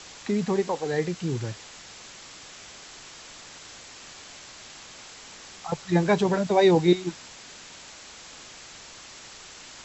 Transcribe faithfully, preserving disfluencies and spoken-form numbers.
उसकी भी थोड़ी पॉपुलैरिटी थी उधर। अब प्रियंका चोपड़ा तो भाई होगी ही।